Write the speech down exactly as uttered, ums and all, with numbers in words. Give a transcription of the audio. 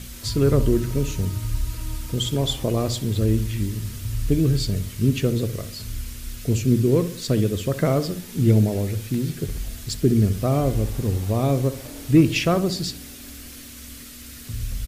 acelerador de consumo. Então, se nós falássemos aí de período recente, vinte anos atrás, o consumidor saía da sua casa, ia a uma loja física, experimentava, provava, deixava-se